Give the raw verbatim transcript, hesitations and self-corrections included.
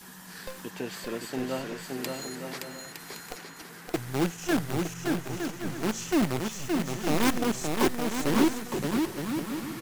Bu test sırasında sırasında boşu boşu boşu boşu boşu boşu